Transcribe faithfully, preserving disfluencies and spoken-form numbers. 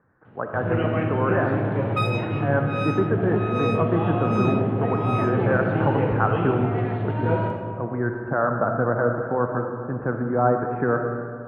Like I said, yeah. Um, they basically they updated the rules for what you do in there. It's called capsules, which is a weird term that I've never heard before for in terms of U I, but sure.